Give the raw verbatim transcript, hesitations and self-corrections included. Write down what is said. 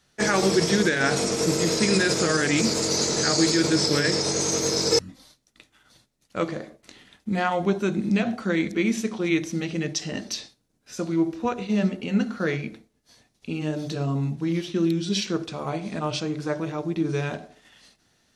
How we would do that, if you've seen this already, how we do it this way. Okay, now with the neb crate, basically it's making a tent. So we will put him in the crate, and um, we usually use a strip tie, and I'll show you exactly how we do that.